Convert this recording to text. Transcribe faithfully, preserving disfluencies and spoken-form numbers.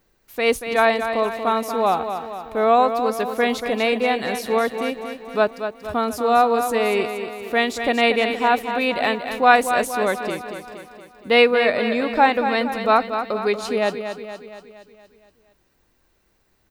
faced giants called Francois. Perrault was a French-Canadian and swarthy, but Francois was a French-Canadian half-breed and twice as swarthy. They were a new kind of Wente buck, of which he had